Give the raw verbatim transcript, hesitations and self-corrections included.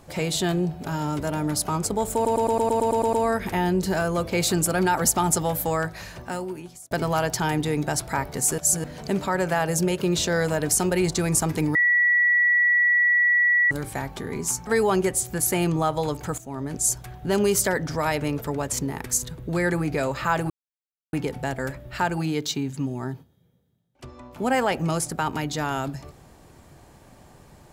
Location uh, that I'm responsible for and uh, locations that I'm not responsible for. Uh, we spend a lot of time doing best practices, and part of that is making sure that if somebody is doing something other factories, everyone gets the same level of performance. Then we start driving for what's next. Where do we go? How do we get better? How do we achieve more? What I like most about my job